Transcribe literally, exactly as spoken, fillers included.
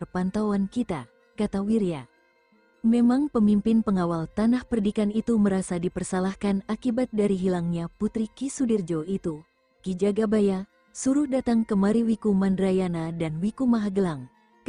Perpantauan kita, kata Wirya. Memang pemimpin pengawal Tanah Perdikan itu merasa dipersalahkan akibat dari hilangnya putri Ki Sudirjo itu. Ki Jagabaya, suruh datang kemari Wiku Mandrayana dan Wiku Mahagelang.